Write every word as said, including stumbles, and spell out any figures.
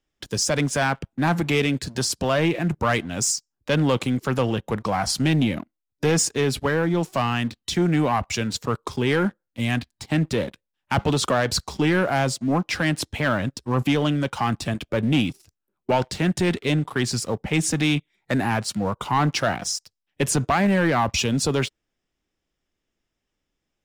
to the Settings app, navigating to Display and Brightness, then looking for the Liquid Glass menu. This is where you'll find two new options for Clear and Tinted. Apple describes Clear as more transparent, revealing the content beneath, while Tinted increases opacity and adds more contrast. It's a binary option, so there's